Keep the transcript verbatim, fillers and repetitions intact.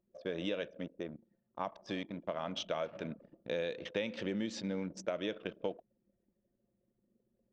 dass wir hier jetzt mit den Abzügen veranstalten. Äh, ich denke, wir müssen uns da wirklich fokussieren.